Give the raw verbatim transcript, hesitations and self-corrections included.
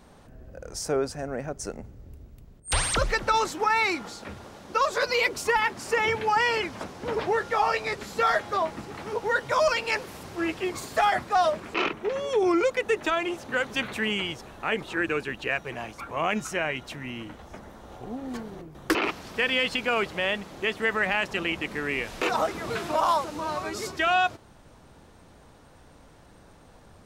So is Henry Hudson. Look at those waves! Those are the exact same waves! We're going in circles! We're going in freaking circles! Ooh, look at the tiny scrubs of trees. I'm sure those are Japanese bonsai trees. Ooh. Steady as she goes, man. This river has to lead to Korea. Oh, your fault, Mama. Stop!